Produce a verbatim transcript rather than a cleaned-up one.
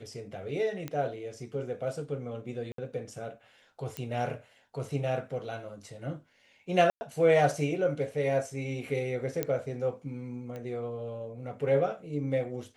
me sienta bien y tal, y así pues de paso pues me olvido yo de pensar cocinar, cocinar por la noche, ¿no? Y nada, fue así, lo empecé así que yo qué sé, haciendo mm, medio una prueba y me gustó.